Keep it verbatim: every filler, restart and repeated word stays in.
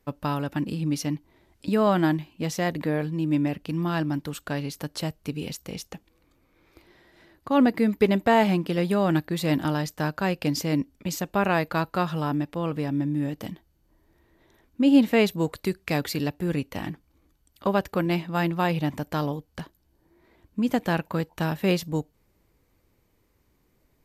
vapaa olevan ihmisen, Joonan ja Sad Girl-nimimerkin maailmantuskaisista chattiviesteistä. Kolmekymppinen päähenkilö Joona kyseenalaistaa kaiken sen, missä paraikaa kahlaamme polviamme myöten. Mihin Facebook-tykkäyksillä pyritään? Ovatko ne vain vaihdantataloutta? Mitä tarkoittaa Facebook